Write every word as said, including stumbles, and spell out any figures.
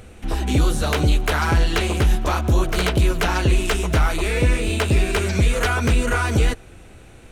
Юза уникальный, попутники вдали, да, е, е, мира, мира нет.